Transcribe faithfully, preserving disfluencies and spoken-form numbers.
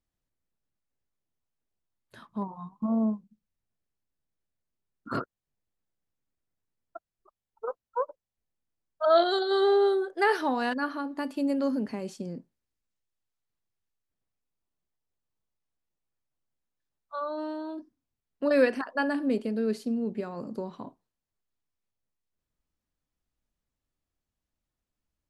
哦，嗯，那好呀，那好，那天天都很开心。嗯，我以为他，那那他每天都有新目标了，多好。